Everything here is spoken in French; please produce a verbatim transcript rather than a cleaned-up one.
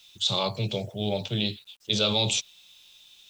Ça raconte en gros un peu les, les aventures